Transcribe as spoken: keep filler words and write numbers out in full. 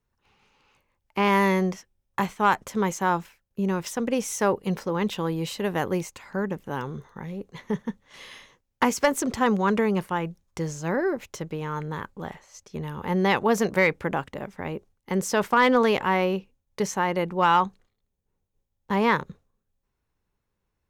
And I thought to myself, you know, if somebody's so influential, you should have at least heard of them, right? I spent some time wondering if I deserved to be on that list, you know, and that wasn't very productive, right? And so finally I decided, well, I am.